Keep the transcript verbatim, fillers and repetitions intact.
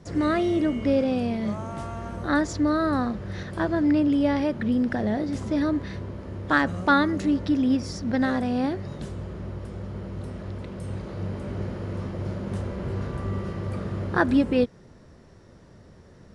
आसमां ये लोग दे रहे हैं, आसमां। अब हमने लिया है ग्रीन कलर जिससे हम पा, पाम ट्री की लीव्स बना रहे हैं। अब ये पेड़